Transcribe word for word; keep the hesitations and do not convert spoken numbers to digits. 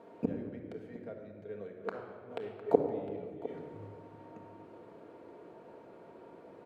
Ne-a iubit pe fiecare dintre noi, noi copiii Lui.